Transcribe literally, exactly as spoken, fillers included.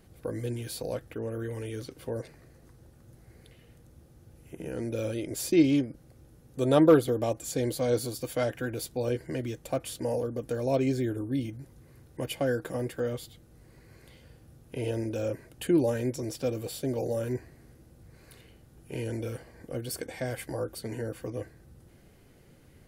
for a menu select or whatever you want to use it for. And uh, you can see the numbers are about the same size as the factory display, maybe a touch smaller, but they're a lot easier to read, much higher contrast, and uh, two lines instead of a single line. And uh, I've just got hash marks in here for the